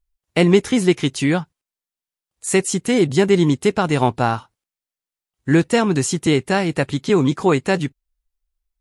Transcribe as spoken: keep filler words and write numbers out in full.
Elle maîtrise l'écriture. Cette cité est bien délimitée par des remparts. Le terme de cité-État est appliqué au micro-État du